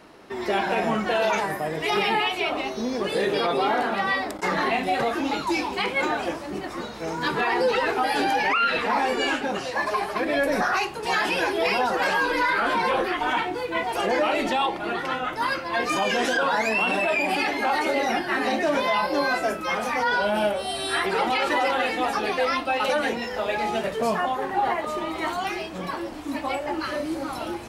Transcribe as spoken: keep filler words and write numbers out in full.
চারটা ঘন্টা যাও